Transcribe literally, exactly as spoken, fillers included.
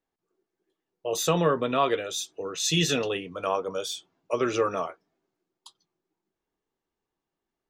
While some are monogamous or seasonally monogamous, others are not.